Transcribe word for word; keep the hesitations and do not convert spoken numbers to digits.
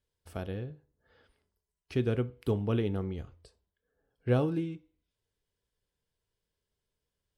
نفره که داره دنبال اینا میاد. راولی